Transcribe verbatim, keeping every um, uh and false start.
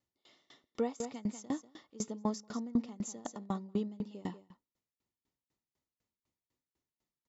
Breast cancer is the most common cancer among women here.